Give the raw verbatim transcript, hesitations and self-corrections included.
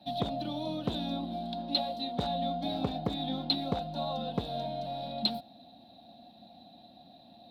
Чем дружим, я тебя любил и ты любила тоже.